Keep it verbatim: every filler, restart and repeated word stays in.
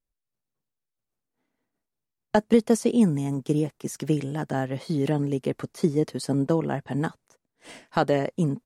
Att bryta sig in i en grekisk villa där hyran ligger på tio tusen dollar per natt hade inte